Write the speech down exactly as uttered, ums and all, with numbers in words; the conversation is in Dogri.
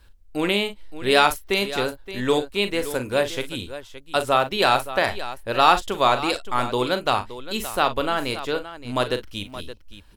उ'नें रियासतें च लोकें दे संघर्श गी अजादी आस्तै राश्ट्रवादी अंदोलन दा हिस्सा बनाने च मदद कीती।